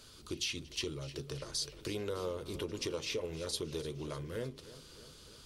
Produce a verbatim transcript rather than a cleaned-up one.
cât și celelalte terase. Prin introducerea și a unui astfel de regulament,